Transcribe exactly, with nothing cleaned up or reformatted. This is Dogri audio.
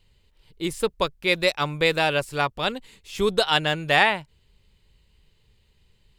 इस पक्के दे अंबें दा रसलापन शुद्ध आनंद ऐ।